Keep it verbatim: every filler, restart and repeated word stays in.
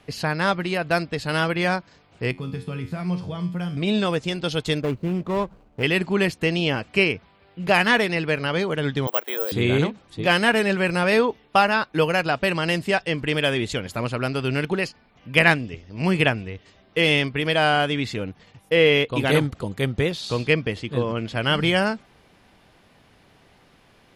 Sanabria, Dante Sanabria, eh, contextualizamos, Juanfran, mil novecientos ochenta y cinco, el Hércules tenía que ganar en el Bernabéu, era el último partido de Liga, sí, ¿no? Sí. Ganar en el Bernabéu para lograr la permanencia en Primera División. Estamos hablando de un Hércules grande, muy grande, en Primera División. Eh, ¿Con, y ganó, Kemp, ¿Con Kempes? Con Kempes y con Sanabria.